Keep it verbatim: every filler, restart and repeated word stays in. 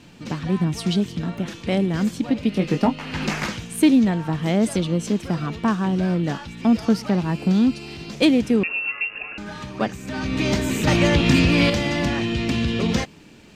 Parler d'un sujet qui m'interpelle un petit peu depuis quelques temps. C'est Lina Alvarez et je vais essayer de faire un parallèle entre ce qu'elle raconte et les théories. Voilà.